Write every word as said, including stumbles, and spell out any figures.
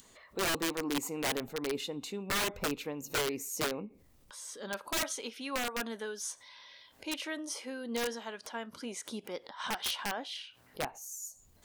We will be releasing that information to more patrons very soon. And of course, if you are one of those patrons who knows ahead of time, please keep it hush-hush. Yes.